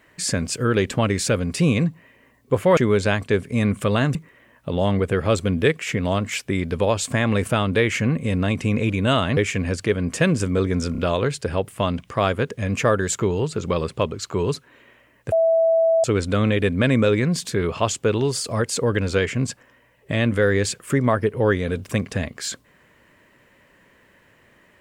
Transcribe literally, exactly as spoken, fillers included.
since early twenty seventeen. Before she was active in philanthropy, along with her husband Dick, she launched the DeVos Family Foundation in nineteen eighty-nine. The foundation has given tens of millions of dollars to help fund private and charter schools as well as public schools. The foundation also has donated many millions to hospitals, arts organizations, and various free market-oriented think tanks.